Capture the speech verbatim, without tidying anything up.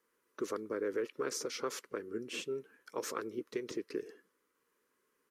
gewann bei der Weltmeisterschaft bei München auf Anhieb den Titel.